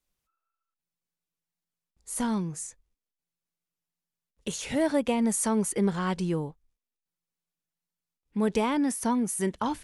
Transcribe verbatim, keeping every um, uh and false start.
Songs. Ich höre gerne Songs im Radio. Moderne Songs sind oft